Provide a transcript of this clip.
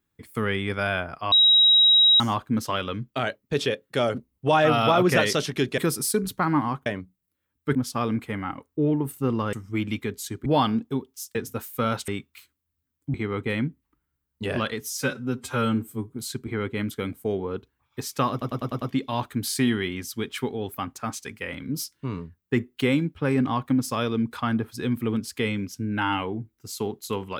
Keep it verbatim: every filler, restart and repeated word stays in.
three there are and Arkham Asylum. All right, pitch it. Go. Why? Uh, why was okay. that such a good game? Because since Batman Arkham Asylum came out, all of the like really good super one, it's it's the first like, hero game. Yeah, like it set the tone for superhero games going forward. It started at the Arkham series, which were all fantastic games. Hmm. The gameplay in Arkham Asylum kind of has influenced games now, the sorts of like